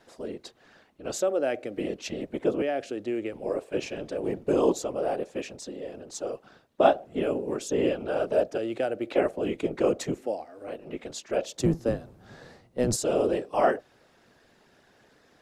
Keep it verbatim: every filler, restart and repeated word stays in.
fleet. You know, some of that can be achieved because we actually do get more efficient and we build some of that efficiency in. And so, but, you know, we're seeing uh, that uh, you got to be careful. You can go too far, right? And you can stretch too thin. And so the art